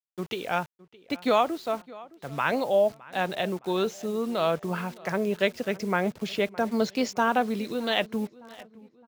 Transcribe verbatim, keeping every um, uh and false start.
studere. Det gjorde du så. Der er mange år er, er nu gået siden, og du har haft gang i rigtig, rigtig mange projekter. Måske starter vi lige ud med, at du